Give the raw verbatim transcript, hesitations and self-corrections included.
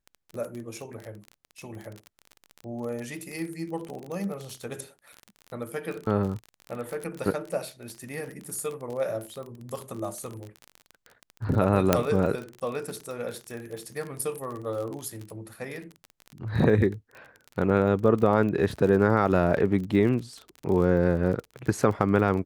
لا بيبقى شغل حلو، شغل حلو. وجي تي اي في برضه اونلاين انا اشتريتها. انا فاكر اه انا فاكر دخلت عشان اشتريها لقيت السيرفر واقع بسبب الضغط اللي على السيرفر. يعني آه، لا اضطريت ما اضطريت اشتري اشتري اشتريها من سيرفر روسي، انت متخيل؟ انا برضو عندي اشتريناها على ايبك جيمز ولسه محملها من